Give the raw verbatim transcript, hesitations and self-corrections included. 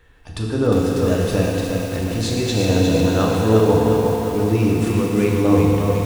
I took an oath to that effect, and kissing his hand, I went out for a walk, relieved from a great longing.